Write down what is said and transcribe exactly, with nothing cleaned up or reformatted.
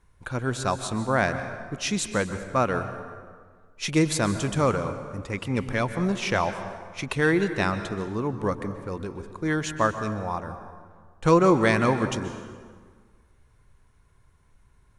cut herself some bread, which she spread with butter. She gave some to Toto, and taking a pail from the shelf, she carried it down to the little brook and filled it with clear, sparkling water. Toto ran over to the